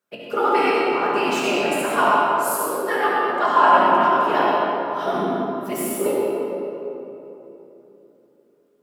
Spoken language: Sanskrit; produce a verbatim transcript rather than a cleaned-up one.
मैक्रोवेव् आदेशेन सह सुन्दरम् उपहारं प्राप्य अहं विस्मितः।